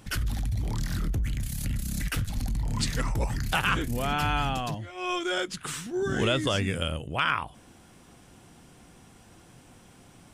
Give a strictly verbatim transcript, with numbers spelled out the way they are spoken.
Wow. Oh, that's crazy. Well, that's like, uh, wow.